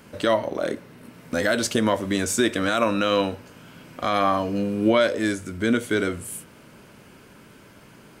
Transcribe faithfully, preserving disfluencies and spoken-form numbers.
Like y'all, like, like I just came off of being sick. I mean, I don't know uh, what is the benefit of